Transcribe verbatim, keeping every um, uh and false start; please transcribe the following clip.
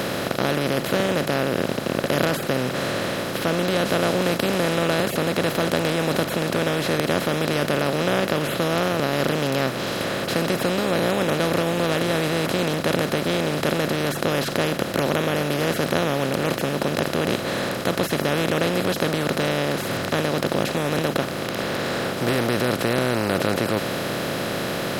ahalbidetzen eta errazten. Familia eta lagunekin nola ez, honek ere faltan gehien botatzen dituen horixe dira, familia eta lagunak, auzoa, ba, herrimina. Sentitzen du, baina, bueno, gaur egungo baliabideekin, internetekin, internet bidezko Skype programaren bidez, eta, ba, bueno, lortzen du kontaktu hori, eta pozik dabil, oraindik beste bi urte han egoteko asmo omen dauka. Bien bitartean, Atlantiko